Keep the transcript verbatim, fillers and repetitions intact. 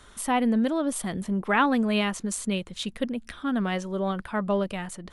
sighed in the middle of a sentence and growlingly asked Miss Snaith if she couldn't economize a little on carbolic acid.